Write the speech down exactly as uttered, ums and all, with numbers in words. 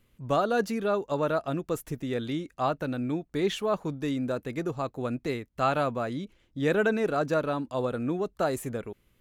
ಬಾಲಾಜಿ ರಾವ್ ಅವರ ಅನುಪಸ್ಥಿತಿಯಲ್ಲಿ, ಆತನನ್ನು ಪೇಶ್ವಾ ಹುದ್ದೆಯಿಂದ ತೆಗೆದುಹಾಕುವಂತೆ ತಾರಾಬಾಯಿ ಎರಡನೇ ರಾಜಾರಾಮ್ ಅವರನ್ನು ಒತ್ತಾಯಿಸಿದರು.